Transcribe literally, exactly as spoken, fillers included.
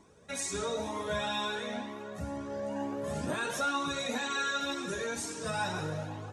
It's alright, that's all we have in this life.